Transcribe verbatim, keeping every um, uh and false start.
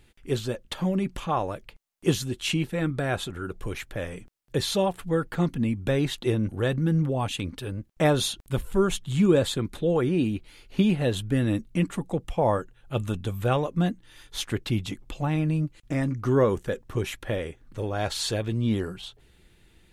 is that Tony Pollock is the chief ambassador to PushPay, a software company based in Redmond, Washington. As the first U S employee, he has been an integral part of the development, strategic planning, and growth at PushPay the last seven years.